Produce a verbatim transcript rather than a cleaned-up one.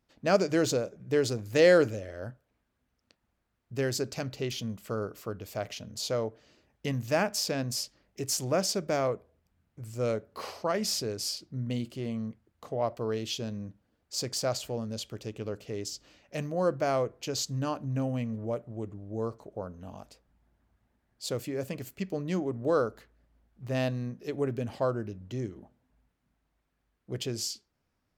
Now that there's a there's a there there, there's a temptation for, for defection. So in that sense, it's less about the crisis making cooperation successful in this particular case, and more about just not knowing what would work or not. So if you, I think if people knew it would work, then it would have been harder to do, which is